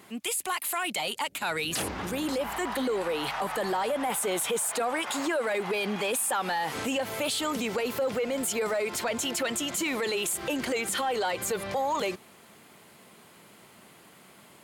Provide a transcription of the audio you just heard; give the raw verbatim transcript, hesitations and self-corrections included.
This Black Friday at Currys. Relive the glory of the Lionesses' historic Euro win this summer. The official UEFA Women's Euro twenty twenty-two release includes highlights of all